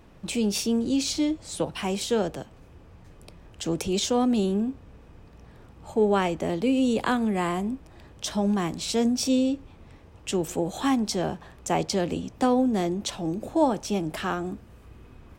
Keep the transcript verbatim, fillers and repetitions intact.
俊兴医师所拍摄的。主题说明：户外的绿意盎然，充满生机，祝福患者在这里都能重获健康。